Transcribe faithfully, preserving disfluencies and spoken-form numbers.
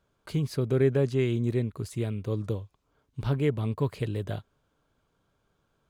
ᱫᱩᱠᱷᱤᱧ ᱥᱚᱫᱚᱨ ᱮᱫᱟ ᱡᱮ ᱤᱧᱨᱮᱱ ᱠᱩᱥᱤᱭᱟᱱ ᱫᱚᱞ ᱫᱚ ᱵᱷᱟᱜᱮ ᱵᱟᱝᱠᱚ ᱠᱷᱮᱞ ᱞᱮᱫᱟ ᱾